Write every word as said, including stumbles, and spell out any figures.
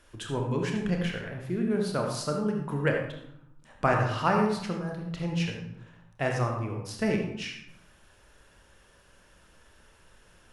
to a motion picture and feel yourself suddenly gripped by the highest dramatic tension as on the old stage.